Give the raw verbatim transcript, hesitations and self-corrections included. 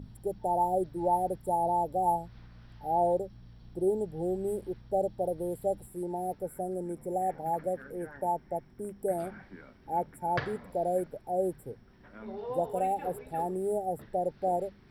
के तराई दुआर चारागाह आओर तृणभूमि उत्तर प्रदेशक सीमाक संग निचला भागक एकटा पट्टीकेँ आच्छादित करैत अछि, जकरा स्थानीय स्तर पर